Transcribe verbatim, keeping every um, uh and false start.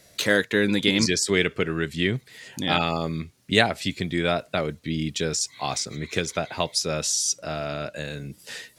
character in the game. Easiest way to put a review. Yeah. Um, yeah, if you can do that, that would be just awesome, because that helps us uh, and